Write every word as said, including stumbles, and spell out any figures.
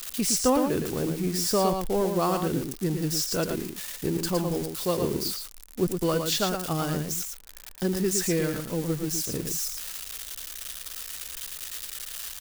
He started when he saw poor Rawdon in his study, in tumbled clothes, with bloodshot eyes, and his hair over his face.